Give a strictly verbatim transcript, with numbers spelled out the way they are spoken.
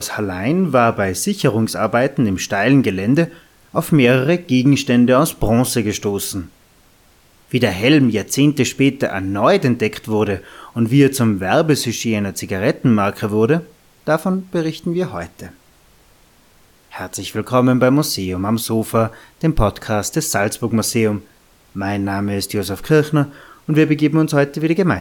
Hallein war bei Sicherungsarbeiten im steilen Gelände auf mehrere Gegenstände aus Bronze gestoßen. Wie der Helm Jahrzehnte später erneut entdeckt wurde und wie er zum Werbesujet einer Zigarettenmarke wurde, davon berichten wir heute. Herzlich willkommen beim Museum am Sofa, dem Podcast des Salzburg Museum. Mein Name ist Josef Kirchner und wir begeben uns heute wieder gemeinsam